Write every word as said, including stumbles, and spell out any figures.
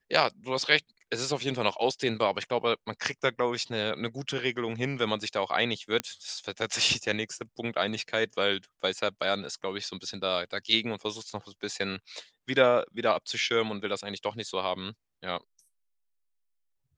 Ja, du hast recht. Es ist auf jeden Fall noch ausdehnbar, aber ich glaube, man kriegt da, glaube ich, 'ne 'ne gute Regelung hin, wenn man sich da auch einig wird. Das wäre tatsächlich der nächste Punkt, Einigkeit, weil du weißt ja, Bayern ist, glaube ich, so 'n bisschen da dagegen und versucht's noch so 'n bisschen wieder wieder abzuschirmen und will das eigentlich doch nicht so haben. Ja.